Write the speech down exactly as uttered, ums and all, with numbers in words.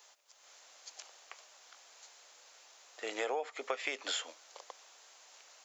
Тренировки по фитнесу.